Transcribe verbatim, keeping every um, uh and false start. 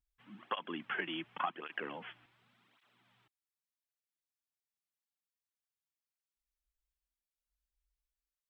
bubbly, pretty, popular girls.